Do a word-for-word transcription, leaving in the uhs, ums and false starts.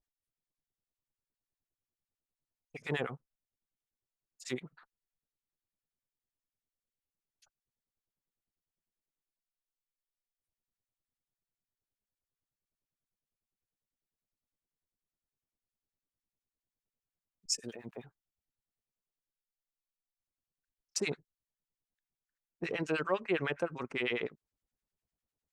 ¿Qué género? Sí. Excelente. Sí. E entre el rock y el metal, porque